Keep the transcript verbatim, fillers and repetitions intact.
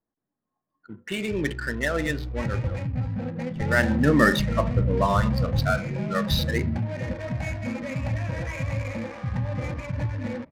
Competing with Cornelius Vanderbilt, she ran numerous profitable lines outside of New York City.